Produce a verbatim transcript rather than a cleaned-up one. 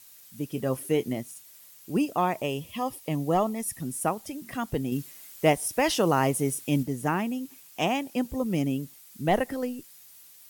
Vicky Doe Fitness. We are a health and wellness consulting company that specializes in designing and implementing medically